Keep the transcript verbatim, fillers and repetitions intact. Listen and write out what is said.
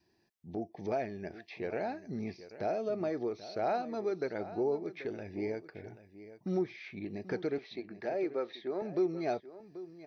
Буквально вчера не стало моего самого дорогого человека, мужчины, который всегда и во всем был мне